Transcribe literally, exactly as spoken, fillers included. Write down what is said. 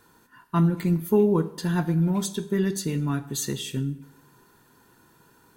I'm looking forward to having more stability in my position.